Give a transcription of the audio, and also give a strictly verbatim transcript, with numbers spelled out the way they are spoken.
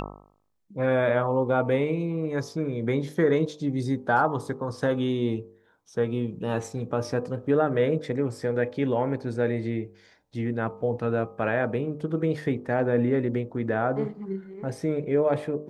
É, é um lugar bem, assim, bem diferente de visitar. Você consegue, consegue, né, assim, passear tranquilamente ali. Você anda quilômetros ali de, de na ponta da praia, bem, tudo bem enfeitado ali, ali bem cuidado. Uhum. Assim, eu acho